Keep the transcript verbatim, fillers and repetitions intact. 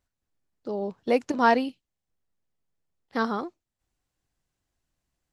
तो लाइक तुम्हारी। हाँ हाँ।